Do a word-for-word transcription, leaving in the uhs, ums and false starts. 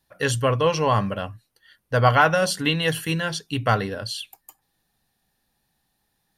És verdós o ambre, de vegades línies fines i pàl·lides.